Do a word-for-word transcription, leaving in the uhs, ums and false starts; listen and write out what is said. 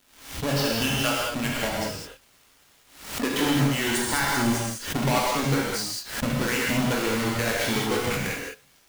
Let's lead up in the closet. The two years passes, the box opens, and push on the remote action to open it.